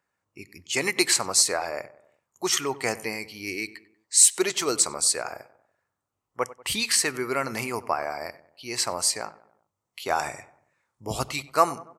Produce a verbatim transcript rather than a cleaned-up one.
ایک جینیٹک سمسیا ہے، کچھ لوگ کہتے ہیں کہ یہ ایک اسپرچول سمسیا ہے، بٹ ٹھیک سے وورن نہیں ہو پایا ہے کہ یہ سمسیا کیا ہے۔ بہت ہی کم